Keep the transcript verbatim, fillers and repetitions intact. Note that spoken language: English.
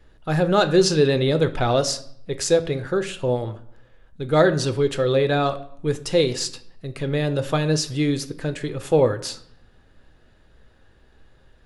I have not visited any other palace excepting Hirschholm, the gardens of which are laid out with taste and command the finest views the country affords.